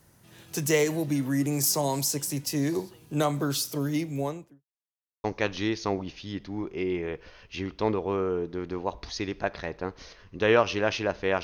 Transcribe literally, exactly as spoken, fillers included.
Today we'll be reading Psalm sixty-two, Numbers three, one through... En quatre G, sans Wi-Fi et tout, et euh, j'ai eu le temps de, re, de, de voir pousser les pâquerettes. Hein. D'ailleurs, j'ai lâché l'affaire.